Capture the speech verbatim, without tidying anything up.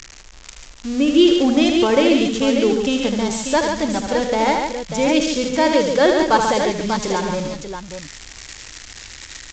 मिगी उ'नें पढ़े लिखे लोकें कन्नै सख्त नफरत ऐ जेह्ड़े शिड़का दे गलत पास्सै गड्डियां चलांदे न।